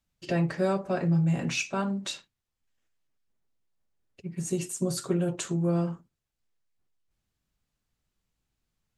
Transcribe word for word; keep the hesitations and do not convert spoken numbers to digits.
dein Körper immer mehr entspannt, die Gesichtsmuskulatur.